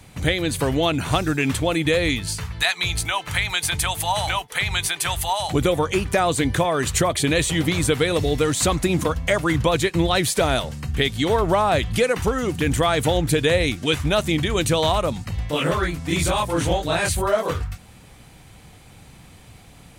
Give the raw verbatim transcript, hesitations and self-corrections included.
Payments for one hundred twenty days. That means no payments until fall. No payments until fall. With over eight thousand cars, trucks, and S U Vs available, there's something for every budget and lifestyle. Pick your ride, get approved, and drive home today with nothing due until autumn. But hurry, these offers won't last forever.